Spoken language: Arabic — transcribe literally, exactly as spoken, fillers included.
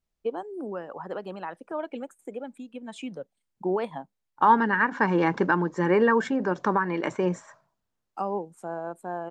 جبن و- وهتبقى جميله على فكره. وراك الميكس جبن فيه جبنه شيدر جواها. اه، ما انا عارفه هي هتبقى موتزاريلا وشيدر طبعا الاساس. اه ف... ف